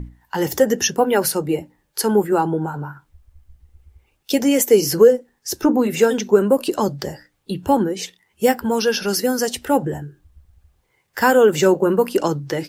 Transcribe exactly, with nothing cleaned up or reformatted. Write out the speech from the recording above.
ale wtedy przypomniał sobie, co mówiła mu mama. Kiedy jesteś zły, spróbuj wziąć głęboki oddech i pomyśl, jak możesz rozwiązać problem. Karol wziął głęboki oddech